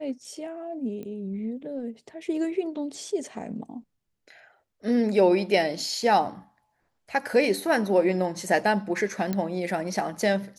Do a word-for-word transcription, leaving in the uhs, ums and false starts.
在家里娱乐，它是一个运动器材吗？嗯，有一点像，它可以算作运动器材，但不是传统意义上你想健